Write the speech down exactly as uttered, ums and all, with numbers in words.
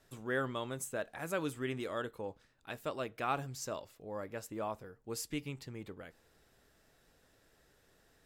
rare moments that as I was reading the article, I felt like God himself, or I guess the author, was speaking to me directly.